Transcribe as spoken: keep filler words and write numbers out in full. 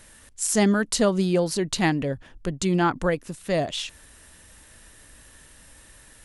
Simmer till the eels are tender, but do not break the fish.